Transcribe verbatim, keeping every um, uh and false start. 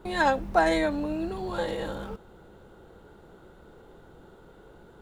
อยากไปกับมึงด้วยอ่ะ